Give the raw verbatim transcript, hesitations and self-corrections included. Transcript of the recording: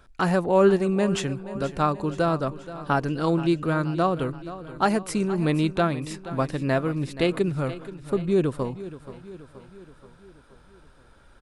I have already mentioned that Thakur Dada had an only granddaughter. I had seen her many times, but had never mistaken her for beautiful.